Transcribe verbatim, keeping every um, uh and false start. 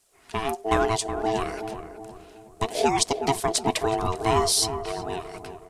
Art is weird. But here's the difference between all this and weird.